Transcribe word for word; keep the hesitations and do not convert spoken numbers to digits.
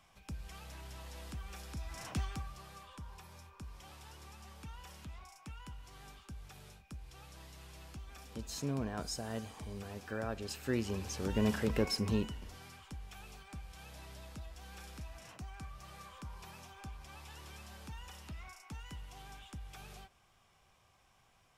It's snowing outside and my garage is freezing, so we're gonna crank up some heat.